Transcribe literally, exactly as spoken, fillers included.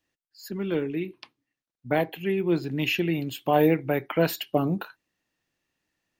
Similarly, Battery was initially inspired by crust punk.